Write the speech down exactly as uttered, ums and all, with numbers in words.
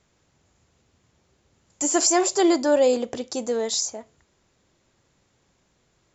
ты совсем что ли дура или прикидываешься